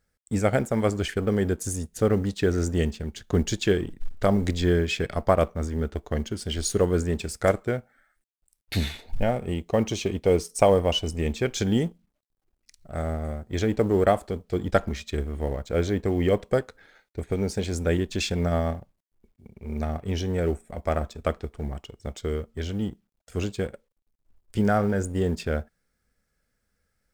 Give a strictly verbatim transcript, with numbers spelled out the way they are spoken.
I zachęcam was do świadomej decyzji, co robicie ze zdjęciem. Czy kończycie tam, gdzie się aparat, nazwijmy to, kończy, w sensie surowe zdjęcie z karty, nie? I kończy się i to jest całe wasze zdjęcie, czyli e, jeżeli to był RAW, to, to i tak musicie je wywołać, a jeżeli to był J P E G, to w pewnym sensie zdajecie się na, na inżynierów w aparacie, tak to tłumaczę. Znaczy, jeżeli tworzycie finalne zdjęcie